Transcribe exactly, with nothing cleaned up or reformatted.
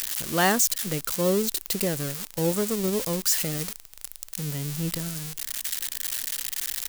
At last they closed together over the little oak's head, and then he died.